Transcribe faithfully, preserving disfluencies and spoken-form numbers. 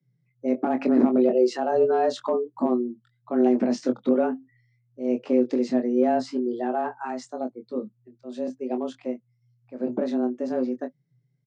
eh, para que me familiarizara de una vez con, con, con la infraestructura eh, que utilizaría similar a, a esta latitud. Entonces, digamos que, que fue impresionante esa visita